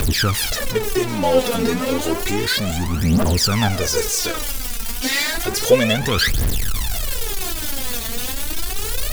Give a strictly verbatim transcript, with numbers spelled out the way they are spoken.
mit dem Mord an den europäischen Juden auseinandersetzte. Als prominenter